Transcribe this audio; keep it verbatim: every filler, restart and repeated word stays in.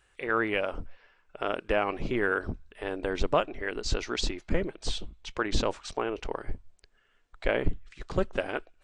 area uh, down here, and there's a button here that says Receive Payments. It's pretty self-explanatory. Okay, if you click that,